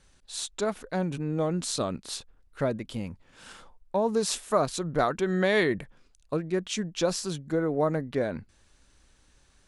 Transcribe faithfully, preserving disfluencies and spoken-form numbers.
"Stuff and nonsense," cried the king. "All this fuss about a maid! I'll get you just as good a one again."